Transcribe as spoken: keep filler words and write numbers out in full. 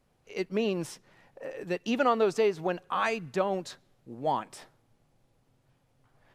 It means that even on those days when I don't want,